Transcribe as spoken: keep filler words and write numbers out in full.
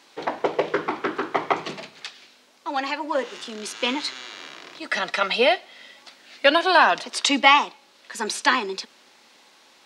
I want to have a word with you, Miss Bennett. You can't come here. You're not allowed. It's too bad, because I'm staying until...